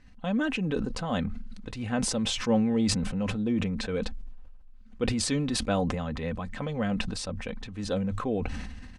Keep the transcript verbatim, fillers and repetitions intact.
I imagined at the time that he had some strong reason for not alluding to it, but he soon dispelled the idea by coming round to the subject of his own accord,